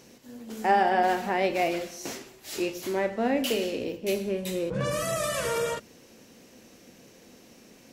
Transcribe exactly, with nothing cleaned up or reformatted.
Uh, hi guys, it's my birthday. Hey hey hey.